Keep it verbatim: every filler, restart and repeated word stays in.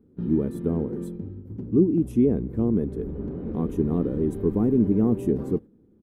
U S dollars. Lu Yiqian commented, Auctionata is providing the auctions of